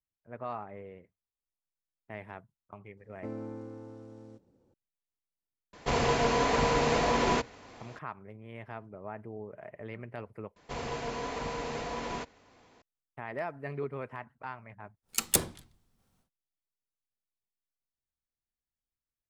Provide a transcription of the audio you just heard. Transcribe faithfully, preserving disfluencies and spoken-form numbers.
แล้วก็ไอใช่ครับร้องเพลงไปด้วยขำๆอะไรเงี้ยครับแบบว่าดูอะไรมันตลกตลกใช่แล้วแบบยังดูโทรทัศน์บ้างไหมครับ